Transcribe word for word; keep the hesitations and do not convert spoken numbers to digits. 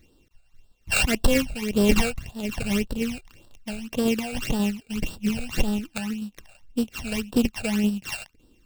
Suppose a robot has altered encoders and its use and on its ledger points